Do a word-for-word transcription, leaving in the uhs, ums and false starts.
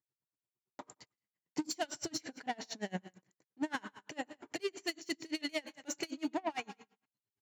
Ты чё, сучка крашеная? На, тридцать четыре лет, последний бой!